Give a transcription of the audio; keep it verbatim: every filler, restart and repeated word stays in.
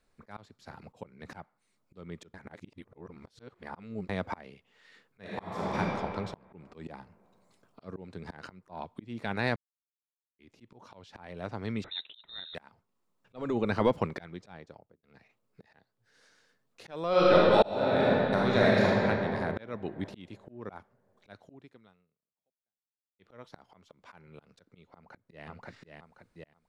เก้าสิบสามคนนะครับโดยมีจุดฐานะกิจวัตรมาเซิร์ฟพยายามมูลให้อภัยในความสัมพันธ์ของทั้งสองกลุ่มตัวอย่างรวมถึงหาคำตอบวิธีการให้อภัยที่พวกเขาใช้แล้วทำให้มีระยะยาวเรามาดูกันนะครับว่าผลการวิจัยจะออกเป็นยังไงนะฮะเคลเลอร์กับบอลนักวิจัยสองท่านนี้นะฮะได้ระบุวิธีที่คู่รักและคู่ที่กำลังเพื่อรักษาความสัมพันธ์หลังจากมีความขัดแย้งขัดแย้งขัดแย้ง